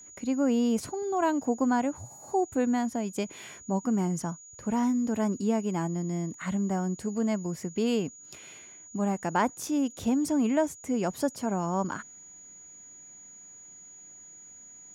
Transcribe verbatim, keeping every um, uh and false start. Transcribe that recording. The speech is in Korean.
그리고 이 송노란 고구마를 호호 불면서 이제 먹으면서 도란도란 이야기 나누는 아름다운 두 분의 모습이 뭐랄까 마치 갬성 일러스트 엽서처럼